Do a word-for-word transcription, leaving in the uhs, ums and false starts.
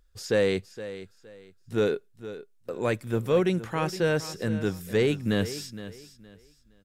say say say the the like the voting process and the vagueness